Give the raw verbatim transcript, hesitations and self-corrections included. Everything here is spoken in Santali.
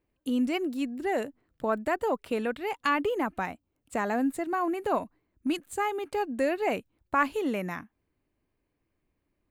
ᱤᱧᱨᱮᱱ ᱜᱤᱫᱽᱨᱟᱹ ᱯᱚᱫᱽᱫᱟ ᱫᱚ ᱠᱷᱮᱞᱳᱰ ᱨᱮ ᱟᱹᱰᱤ ᱱᱟᱯᱟᱭ ᱾ ᱪᱟᱞᱟᱣᱮᱱ ᱥᱮᱨᱢᱟ ᱩᱱᱤ ᱫᱚ ᱢᱤᱫ ᱥᱟᱭ ᱢᱤᱴᱟᱨ ᱫᱟᱹᱲ ᱨᱮᱭ ᱯᱟᱹᱦᱤᱞ ᱞᱮᱱᱟ ᱾